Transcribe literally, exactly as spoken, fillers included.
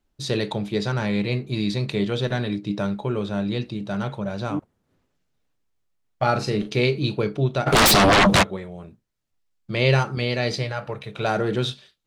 se le confiesan a Eren y dicen que ellos eran el titán colosal y el titán acorazado. Parce, qué hijueputa esa boca, huevón. Mera, mera escena, porque claro, ellos